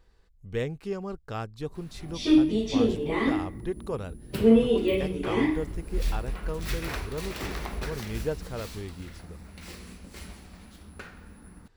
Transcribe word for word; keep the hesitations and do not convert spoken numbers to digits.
ব্যাঙ্কে আমার কাজ যখন ছিল খালি পাসবইটা আপডেট করার, তখন এক কাউন্টার থেকে আরেক কাউন্টারে ঘোরানোতে আমার মেজাজ খারাপ হয়ে গিয়েছিল।